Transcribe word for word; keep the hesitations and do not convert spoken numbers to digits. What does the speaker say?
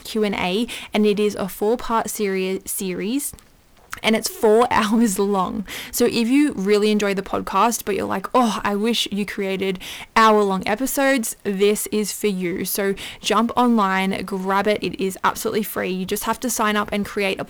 Q and A, and it is a four-part series series. And it's four hours long. So if you really enjoy the podcast, but you're like, oh, I wish you created hour-long episodes, this is for you. So jump online, grab it. It is absolutely free. You just have to sign up and create a